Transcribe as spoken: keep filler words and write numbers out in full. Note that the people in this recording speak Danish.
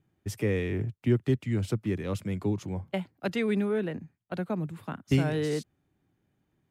det skal dyrke det dyr, så bliver det også med en god tur. Ja, og det er jo i Nordjylland, og der kommer du fra. Det... Så, øh,